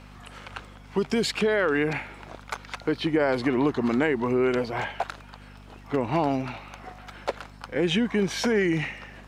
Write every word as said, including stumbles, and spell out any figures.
with this carrier, let you guys get a look at my neighborhood as I go home. As you can see,